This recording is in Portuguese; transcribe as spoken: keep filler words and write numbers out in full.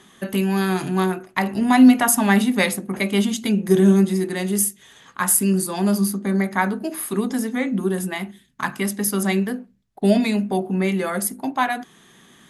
tem uma, uma, uma alimentação mais diversa, porque aqui a gente tem grandes e grandes, assim, zonas no supermercado com frutas e verduras, né? Aqui as pessoas ainda comem um pouco melhor se comparado.